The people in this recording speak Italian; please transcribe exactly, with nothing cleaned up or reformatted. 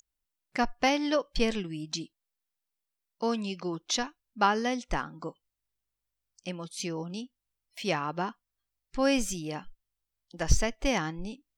Cappello Pierluigi. Ogni goccia balla il tango. Emozioni, fiaba, poesia. Da sette anni